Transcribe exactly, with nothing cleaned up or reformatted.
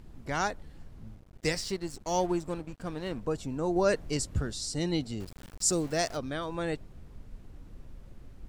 got, that shit is always going to be coming in. But you know what? It's percentages. So that amount of money